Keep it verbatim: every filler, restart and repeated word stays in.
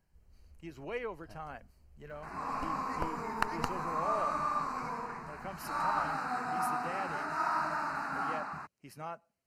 He's way over time. You know, he, he, he's overall, when it comes to time, he's the daddy, but yet he's not